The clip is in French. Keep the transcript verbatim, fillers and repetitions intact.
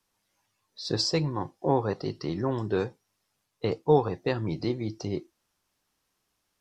Ce segment aurait été long de et aurait permis d'éviter